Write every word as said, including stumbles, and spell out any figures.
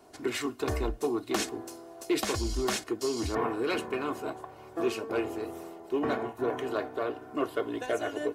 Resulta que al poco tiempo esta cultura, que podemos llamar de la esperanza, desaparece. Toda una cultura que es la actual norteamericana, como